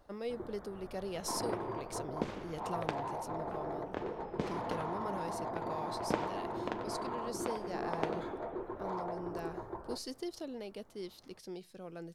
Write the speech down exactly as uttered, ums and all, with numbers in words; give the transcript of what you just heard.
Man är ju på lite olika resor liksom, i, i ett land liksom, med vad man tycker om, vad man har i sitt bagage och så vidare. Vad skulle du säga är annorlunda positivt eller negativt liksom, i förhållande